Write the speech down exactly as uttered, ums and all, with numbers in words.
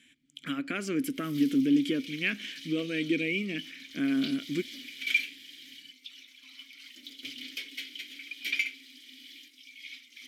А оказывается, там где-то вдалеке от меня главная героиня э, вы...